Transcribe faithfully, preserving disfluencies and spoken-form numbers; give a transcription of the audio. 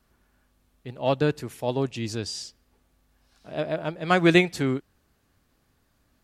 in order to follow Jesus? Am I willing to